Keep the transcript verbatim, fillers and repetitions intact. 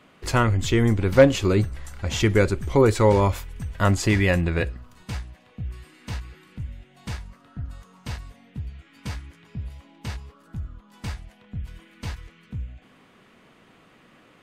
Time consuming, but eventually I should be able to pull it all off and see the end of it.